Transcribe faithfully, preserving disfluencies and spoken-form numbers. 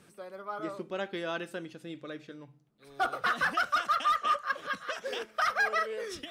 Stai nervato? E supărat că are Sami șase mii pe live și el nu.